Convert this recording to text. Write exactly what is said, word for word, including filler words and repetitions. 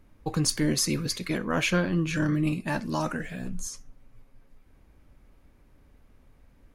The whole conspiracy was to get Russia and Germany at loggerheads.